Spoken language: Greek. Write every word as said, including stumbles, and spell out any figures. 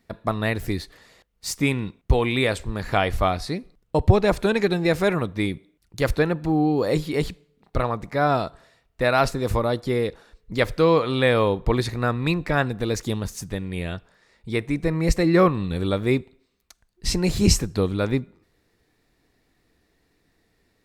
επανέλθεις στην πολύ, ας πούμε, high φάση. Οπότε αυτό είναι και το ενδιαφέρον, ότι και αυτό είναι που έχει, έχει πραγματικά τεράστια διαφορά, και γι' αυτό λέω πολύ συχνά μην κάνετε λες και είμαστε στη ταινία, γιατί οι ταινίες τελειώνουν, δηλαδή συνεχίστε το, δηλαδή